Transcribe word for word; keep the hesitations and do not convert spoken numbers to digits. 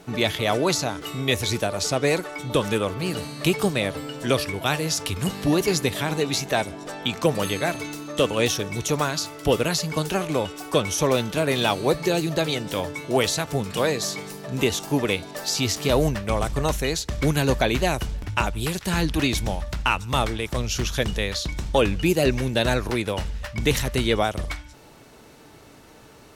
Viaje a Huesa. Necesitarás saber dónde dormir, qué comer, los lugares que no puedes dejar de visitar y cómo llegar. Todo eso y mucho más podrás encontrarlo con solo entrar en la web del Ayuntamiento, huesa punto es. Descubre, si es que aún no la conoces, una localidad abierta al turismo, amable con sus gentes. Olvida el mundanal ruido, déjate llevar.